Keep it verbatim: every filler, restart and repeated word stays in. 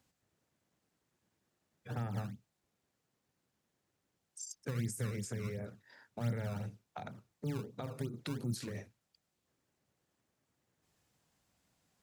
हाँ, हाँ। सही, सही, सही यार। और अ, तू अब तू तू पूछ ले।